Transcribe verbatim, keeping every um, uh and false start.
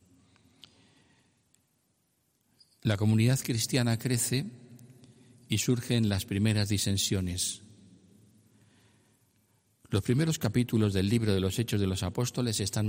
La comunidad cristiana crece y surgen las primeras disensiones. Los primeros capítulos del libro de los Hechos de los Apóstoles están